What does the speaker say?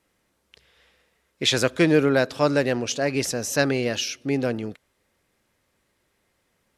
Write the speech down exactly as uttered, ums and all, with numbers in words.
És ez a könyörület hadd legyen most egészen személyes mindannyiunk.